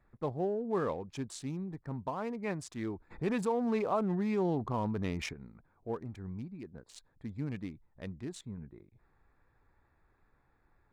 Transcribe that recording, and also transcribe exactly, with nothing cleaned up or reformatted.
the whole world should seem to combine against you, it is only unreal combination, or intermediateness to unity and disunity.